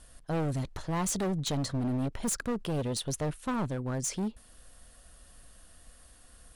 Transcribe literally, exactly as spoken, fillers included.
Oh, that placid old gentleman in the Episcopal gaiters was their father, was he?